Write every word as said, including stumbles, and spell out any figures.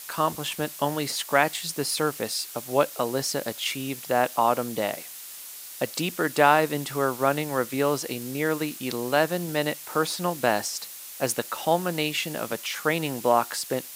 accomplishment only scratches the surface of what Alyssa achieved that autumn day. A deeper dive into her running reveals a nearly eleven minute personal best as the culmination of a training block spent